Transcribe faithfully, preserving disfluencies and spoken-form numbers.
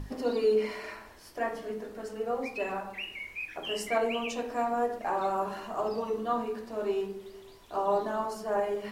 ktorí stratili trpezlivosť a, a prestali ho očakávať, a, ale boli mnohí, ktorí o, naozaj